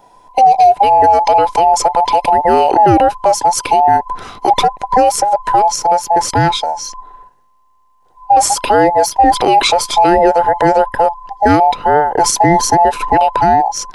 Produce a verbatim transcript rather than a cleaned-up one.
In the evening, when the other things had been taken away, a matter of business came in, and took the place of the prince and his moustaches. Missus K was most anxious to know whether her brother could lend her a small sum of twenty pounds,